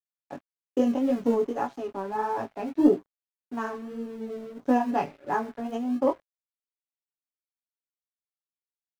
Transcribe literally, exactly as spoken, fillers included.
tiền theo nhiệm vụ thì ta sẽ gọi là tranh thủ làm thời gian rảnh làm cái này tốt.